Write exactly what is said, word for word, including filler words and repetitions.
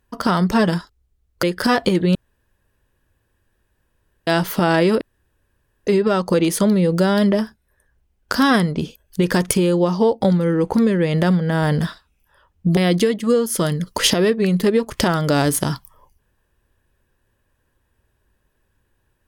Kampala nibooreka ebintu byafaayo ebi baakoreisa omu Uganda kandi rikateehwaho omuri rukumi rwenda munaana ya George Wilson kushaba ebintu eby'okutangaaza